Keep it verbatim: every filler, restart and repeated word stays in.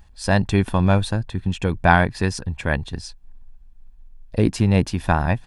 sent to Formosa to construct barracks and trenches. eighteen eighty-five,